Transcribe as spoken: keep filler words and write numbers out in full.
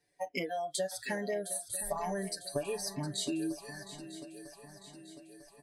It'll just kind of fall into place once you